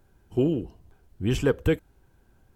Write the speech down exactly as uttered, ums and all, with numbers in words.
Ho, vi släppte